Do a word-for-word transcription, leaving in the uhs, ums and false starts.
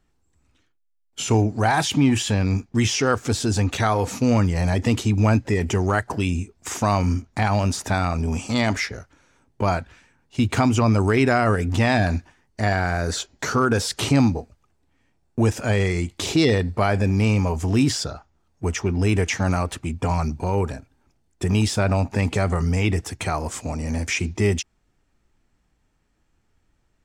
So Rasmussen resurfaces in California, and I think he went there directly from Allenstown, New Hampshire. But he comes on the radar again as Curtis Kimball with a kid by the name of Lisa, which would later turn out to be Dawn Bowden. Denise, I don't think, ever made it to California, and if she did,